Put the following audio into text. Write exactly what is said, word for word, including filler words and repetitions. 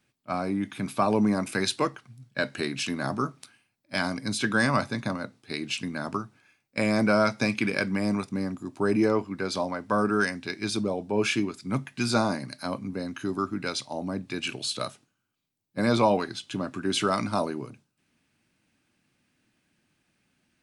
Uh, you can follow me on Facebook at Paige Nienaber, and Instagram, I think I'm at Paige Nienaber. And uh, thank you to Ed Mann with Mann Group Radio, who does all my barter, and to Isabel Boshi with Nook Design out in Vancouver, who does all my digital stuff. And as always, to my producer out in Hollywood,